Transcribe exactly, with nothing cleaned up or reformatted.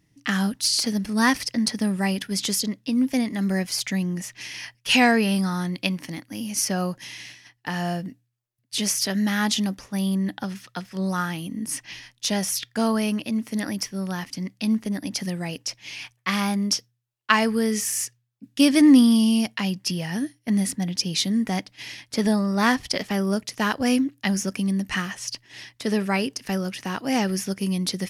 Out to the left and to the right was just an infinite number of strings carrying on infinitely. So uh, just imagine a plane of, of lines just going infinitely to the left and infinitely to the right. And I was given the idea in this meditation that to the left, if I looked that way, I was looking in the past. To the right, if I looked that way, I was looking into the